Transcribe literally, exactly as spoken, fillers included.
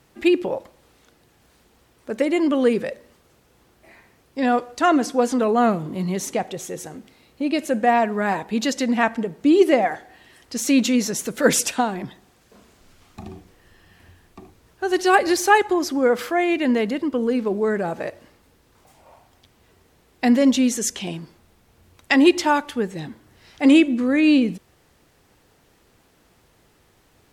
people. But they didn't believe it. You know, Thomas wasn't alone in his skepticism. He gets a bad rap. He just didn't happen to be there to see Jesus the first time. Well, the di- disciples were afraid and they didn't believe a word of it. And then Jesus came, and he talked with them, and he breathed